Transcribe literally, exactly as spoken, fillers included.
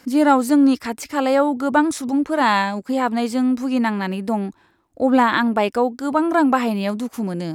जेराव जोंनि खाथि खालायाव गोबां सुबुंफोरा उखैहाबनायजों भुगिनांनानै दं, अब्ला आं बाइकआव गोबां रां बाहायनायाव दुखु मोनो।